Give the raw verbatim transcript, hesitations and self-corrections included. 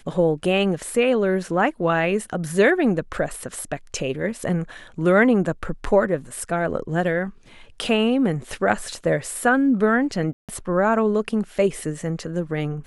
A whole gang of sailors, likewise, observing the press of spectators and learning the purport of the scarlet letter, came and thrust their sunburnt and desperado-looking faces into the ring.